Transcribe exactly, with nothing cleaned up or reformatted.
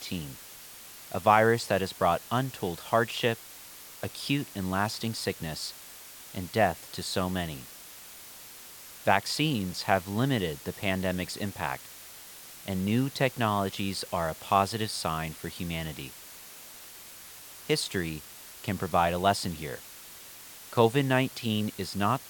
nineteen, a virus that has brought untold hardship, acute and lasting sickness, and death to so many. Vaccines have limited the pandemic's impact, and new technologies are a positive sign for humanity. History can provide a lesson here. COVID nineteen is not